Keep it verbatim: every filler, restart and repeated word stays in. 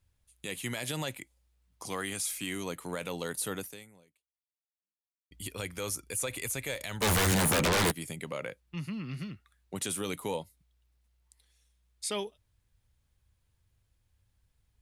Yeah, can you imagine like Glorious Few, like Red Alert sort of thing? Like, like those. It's like it's like an Ember version of Red Alert if you think about it, mm-hmm, mm-hmm. which is really cool. So,